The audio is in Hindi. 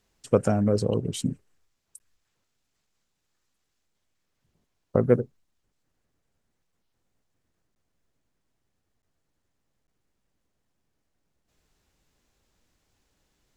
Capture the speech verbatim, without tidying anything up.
पता है बस, और कुछ नहीं। अगर